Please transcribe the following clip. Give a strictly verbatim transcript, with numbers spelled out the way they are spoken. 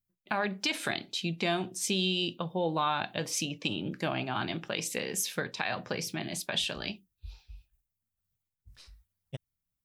are different. You don't see a whole lot of sea theme going on in places for tile placement, especially.